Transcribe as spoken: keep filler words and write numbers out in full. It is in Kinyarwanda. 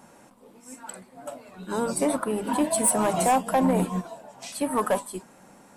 numva ijwi ry'ikizima cya kane kivuga kiti